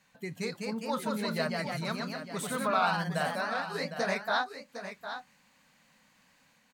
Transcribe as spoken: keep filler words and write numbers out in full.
थे उनको सुनने जाते थे हम, उसमें बड़ा आनंद आता है। एक तरह का एक तरह का